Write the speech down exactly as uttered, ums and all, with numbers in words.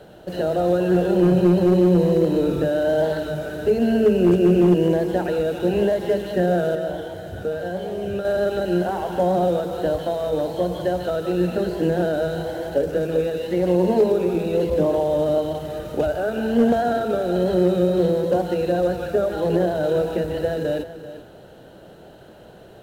إن سعيكم لشتى فأما من أعطى واتقى وصدق بالحسنى فسنيسره لليسرى وأما من بخل واستغنى وكذب